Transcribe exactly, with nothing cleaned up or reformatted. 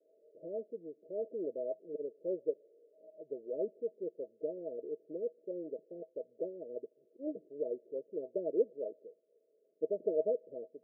passage is talking about when it says that the righteousness of God, it's not saying the fact that God is righteous. Now, God is righteous. But that's not what that passage